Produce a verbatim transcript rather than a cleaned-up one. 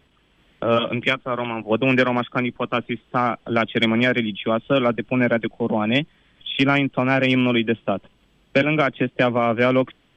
În piața Roman Vodă, unde romașcanii pot asista la ceremonia religioasă, la depunerea de coroane și la intonarea imnului de stat. Pe lângă acestea va avea loc